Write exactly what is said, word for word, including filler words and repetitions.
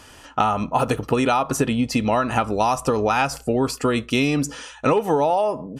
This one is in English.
Um, the complete opposite of U T Martin, have lost their last four straight games. And overall,